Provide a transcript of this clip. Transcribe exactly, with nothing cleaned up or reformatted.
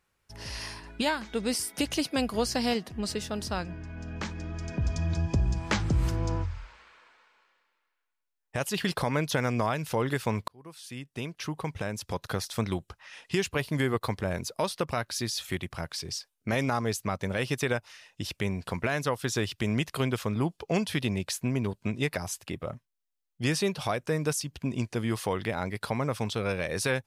Ja, du bist wirklich mein großer Held, muss ich schon sagen. Herzlich willkommen zu einer neuen Folge von Code of C, dem True Compliance Podcast von Loop. Hier sprechen wir über Compliance aus der Praxis für die Praxis. Mein Name ist Martin Reichezeder, ich bin Compliance Officer, ich bin Mitgründer von Loop und für die nächsten Minuten Ihr Gastgeber. Wir sind heute in der siebten Interviewfolge angekommen auf unserer Reise